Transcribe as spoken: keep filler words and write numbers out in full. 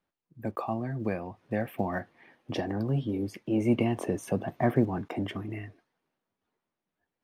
The caller will, therefore, generally use easy dances so that everyone can join in.